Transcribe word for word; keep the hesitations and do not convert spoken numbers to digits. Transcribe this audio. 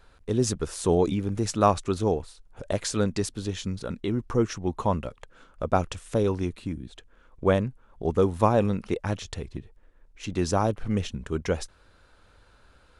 Elizabeth saw even this last resource, her excellent dispositions and irreproachable conduct, about to fail the accused, when, although violently agitated, she desired permission to address